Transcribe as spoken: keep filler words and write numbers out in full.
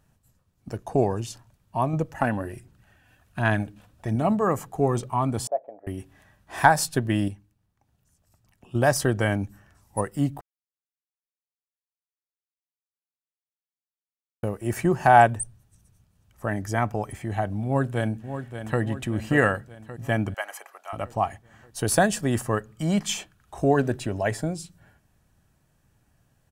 the cores on the primary, and the number of cores on the secondary has to be lesser than or equal. So if you had, for an example, if you had more than, more than thirty-two more than here, than thirty, then the benefit would not apply. So essentially, for each core that you license,